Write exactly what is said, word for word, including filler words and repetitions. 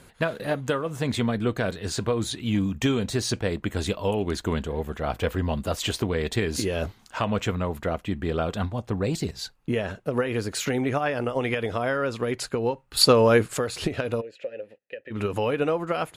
Now, um, there are other things you might look at. Is suppose you do anticipate, because you always go into overdraft every month. That's just the way it is. Yeah. How much of an overdraft you'd be allowed and what the rate is. Yeah, the rate is extremely high and only getting higher as rates go up. So I firstly, I'd always try to get people to avoid an overdraft.